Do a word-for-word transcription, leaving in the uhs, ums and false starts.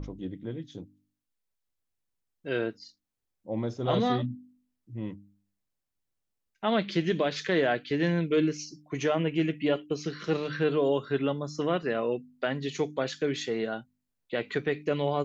çok yedikleri için. Evet. O mesela Ama... şey... Hı. Ama kedi başka ya. Kedinin böyle kucağına gelip yatması, hır hır o hırlaması var ya, o bence çok başka bir şey ya. Ya köpekten o